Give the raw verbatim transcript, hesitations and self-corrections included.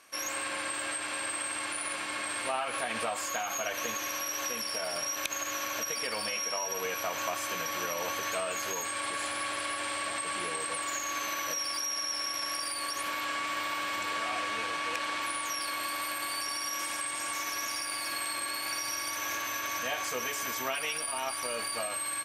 A lot of times I'll stop, but I think think uh, I think it'll make it all the way without busting a drill. If it does, we'll just have to deal with it. But we're out a little bit. Yeah, so this is running off of uh,